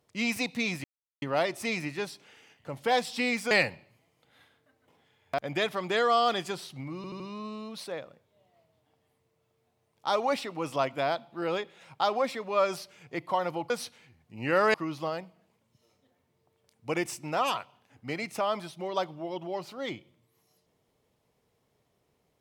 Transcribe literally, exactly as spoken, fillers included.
Easy peasy, right? It's easy. Just confess Jesus in. And then from there on, it's just smooth sailing. I wish it was like that, really. I wish it was a Carnival. You're in a cruise line. But it's not. Many times it's more like World War Three.